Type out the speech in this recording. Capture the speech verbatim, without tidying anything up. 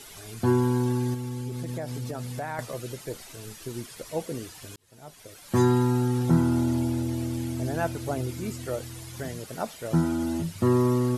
The pick has to jump back over the fifth string to reach the opening string with an upstroke. And then after playing the E string with an upstroke,